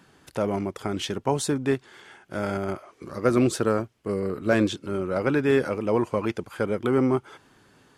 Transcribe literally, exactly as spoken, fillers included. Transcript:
فتاب احمد خان شیرپاو صاحب دی هغه زموږ سره په لاین راغلی دی. اول خو هغې ته په خیر راغلی ویم.